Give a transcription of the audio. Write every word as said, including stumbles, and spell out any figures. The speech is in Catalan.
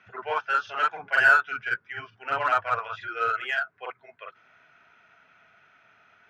propostes són acompanyades d'objectius que una bona part de la ciutadania pot compartir.